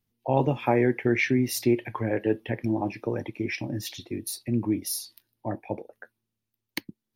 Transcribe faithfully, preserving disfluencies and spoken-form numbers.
All the higher tertiary state-accredited technological educational institutes in Greece are public.